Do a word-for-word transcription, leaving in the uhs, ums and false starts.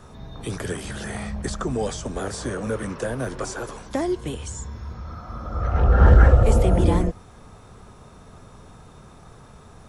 Increíble. Es como asomarse a una ventana al pasado. Tal vez esté mirando